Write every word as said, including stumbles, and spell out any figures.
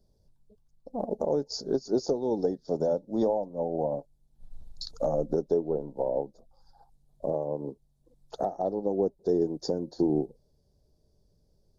Although it's it's it's a little late for that. We all know uh, uh, that they were involved. Um, I, I don't know what they intend to